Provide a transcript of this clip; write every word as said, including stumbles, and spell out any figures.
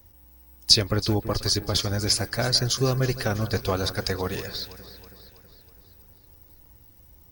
Siempre tuvo participaciones destacadas en sudamericanos de todas las categorías.